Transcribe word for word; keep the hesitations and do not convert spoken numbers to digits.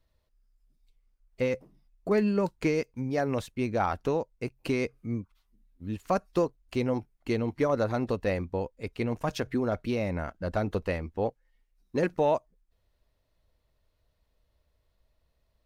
E quello che mi hanno spiegato è che mh, il fatto che non, che non piova da tanto tempo e che non faccia più una piena da tanto tempo nel Po